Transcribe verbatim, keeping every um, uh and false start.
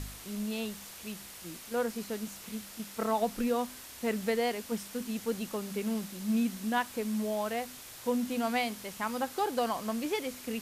i miei iscritti, loro si sono iscritti proprio per vedere questo tipo di contenuti. Midna che muore continuamente, siamo d'accordo o no? Non vi siete iscritti